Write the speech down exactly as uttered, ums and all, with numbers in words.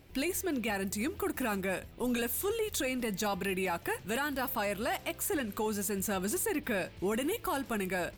Placement கேரண்டியும் கொடுக்கறாங்க. உங்களை fully trained job ready ஆக்க Veranda Fireல excellent courses and services இருக்கு. உடனே கால் பண்ணுங்க.